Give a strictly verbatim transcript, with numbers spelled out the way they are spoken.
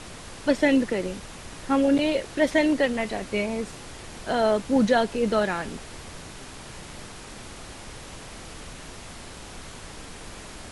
पसंद करें, हम उन्हें प्रसन्न करना चाहते हैं इस अ, पूजा के दौरान।